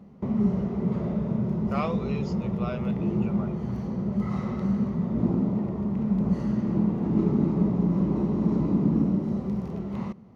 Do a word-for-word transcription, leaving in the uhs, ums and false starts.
How is the climate in Jamaica?